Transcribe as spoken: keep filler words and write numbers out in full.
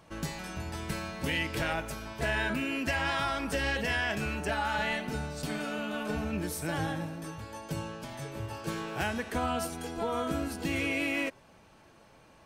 We cut them down, dead and dying, strewn the sand, and the cost was dear.